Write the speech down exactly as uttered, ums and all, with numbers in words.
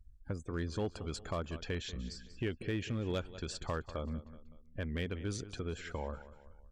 As the result of his cogitations, he occasionally left his tartan and made a visit to the shore.